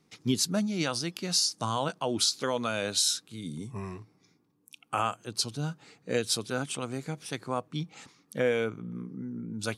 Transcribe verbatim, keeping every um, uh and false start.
Nicméně jazyk je stále austronéský. Hmm. A co teda, co teda člověka překvapí, za